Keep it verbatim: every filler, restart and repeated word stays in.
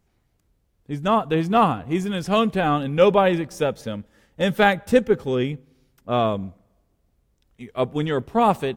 He's not. He's not. He's in his hometown and nobody accepts him. In fact, typically, um, when you're a prophet,